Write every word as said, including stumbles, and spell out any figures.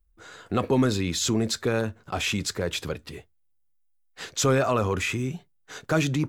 na pomezí sunnické a šítské čtvrti. Co je ale horší, každý